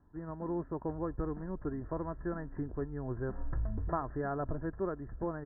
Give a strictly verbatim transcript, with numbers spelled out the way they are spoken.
Vino Amoruso con voi per un minuto di informazione in cinque News. Mafia, la prefettura dispone